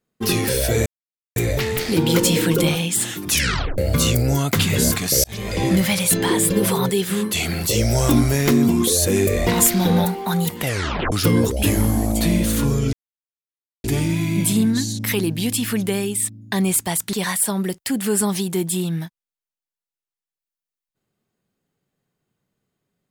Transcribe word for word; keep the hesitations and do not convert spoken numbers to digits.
Tu fais les Beautiful Days. Dis-moi qu'est-ce que c'est. Nouvel espace, nouveau rendez-vous. Dis-moi, dis-moi mais où c'est. En ce moment, on y peut. Toujours Beautiful Days. D I M crée les Beautiful Days, un espace qui rassemble toutes vos envies de D I M.